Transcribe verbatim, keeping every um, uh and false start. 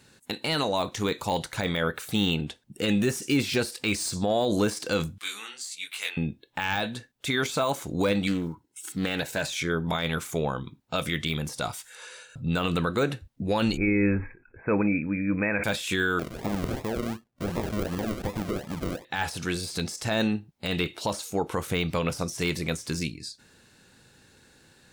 an analog to it called Chimeric Fiend. And this is just a small list of boons you can add to yourself when you manifest your minor form of your demon stuff. None of them are good. One is, so when you, when you manifest your acid resistance ten and a plus four profane bonus on saves against disease.